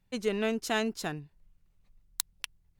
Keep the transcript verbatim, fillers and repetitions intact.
gye no nkyɛnkyɛn.